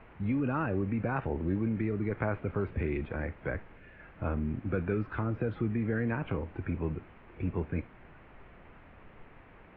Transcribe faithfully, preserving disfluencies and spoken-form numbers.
you and I would be baffled. We wouldn't be able to get past the first page, I expect. Um, but those concepts would be very natural to people. People think